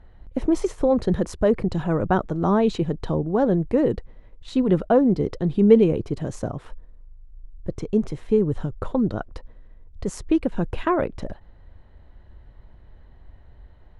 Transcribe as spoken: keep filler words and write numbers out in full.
If Missus Thornton had spoken to her about the lie she had told, well and good. She would have owned it and humiliated herself. But to interfere with her conduct, to speak of her character...